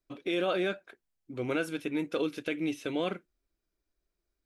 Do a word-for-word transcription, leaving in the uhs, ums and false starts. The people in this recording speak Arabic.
طب ايه رأيك بمناسبة ان انت قلت تجني الثمار؟